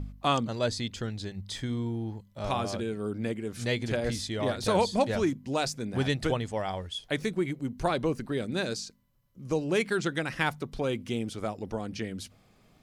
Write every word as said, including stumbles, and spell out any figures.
Um, Unless he turns in two uh, positive or negative negative tests. P C R. Yeah, tests. So ho- hopefully yeah. less than that. Within but twenty-four hours. I think we we probably both agree on this. The Lakers are going to have to play games without LeBron James